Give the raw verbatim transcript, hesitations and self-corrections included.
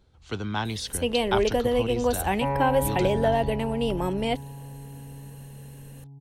For the manuscript, after Capote's death,